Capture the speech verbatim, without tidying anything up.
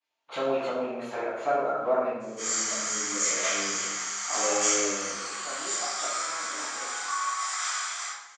كون كون مثال فرق أكبر من من من ال- يعني على.